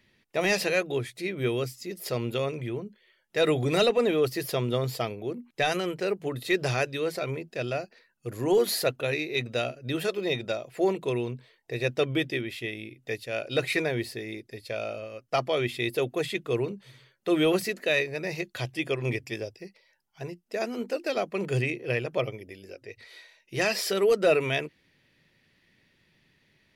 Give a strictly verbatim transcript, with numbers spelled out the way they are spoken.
त्यामुळे ह्या सगळ्या गोष्टी व्यवस्थित समजावून घेऊन त्या रुग्णाला पण व्यवस्थित समजावून सांगून त्यानंतर पुढचे दहा दिवस आम्ही त्याला रोज सकाळी एकदा दिवसातून एकदा फोन करून त्याच्या तब्येतीविषयी, त्याच्या लक्षणाविषयी, त्याच्या तापाविषयी चौकशी करून तो व्यवस्थित काय का नाही हे खात्री करून घेतली जाते आणि त्यानंतर त्याला आपण घरी राहायला परवानगी दिली जाते. या सर्व दरम्यान